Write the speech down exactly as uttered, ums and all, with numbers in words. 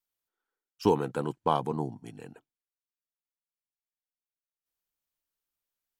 Suomentanut Paavo Numminen.